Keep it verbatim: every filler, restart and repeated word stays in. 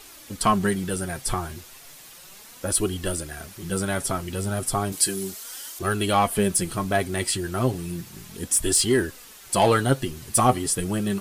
what Tom Brady doesn't have time. That's what he doesn't have. He doesn't have time. He doesn't have time to learn the offense and come back next year. No, it's this year. It's all or nothing. It's obvious. They went in